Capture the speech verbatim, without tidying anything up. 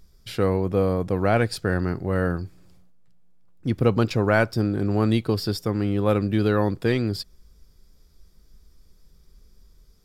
show, the the rat experiment, where you put a bunch of rats in, in one ecosystem and you let them do their own things.